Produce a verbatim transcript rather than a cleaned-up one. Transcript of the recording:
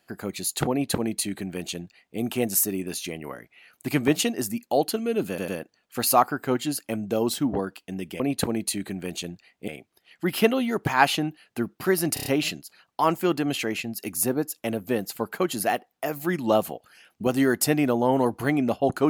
Coaches twenty twenty-two convention in Kansas City this January. The convention is the ultimate event for soccer coaches and those who work in the game. twenty twenty-two convention aim. Rekindle your passion through presentations, on-field demonstrations, exhibits, and events for coaches at every level. Whether you're attending alone or bringing the whole coach